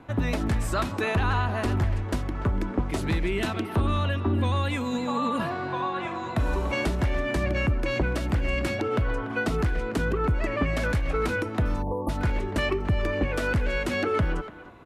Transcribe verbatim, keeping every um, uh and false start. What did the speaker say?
सब तेरा है, 'cause baby I've been falling for you.